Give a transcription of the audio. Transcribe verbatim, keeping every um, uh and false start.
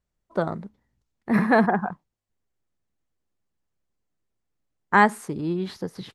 Voltando. Assista, assista.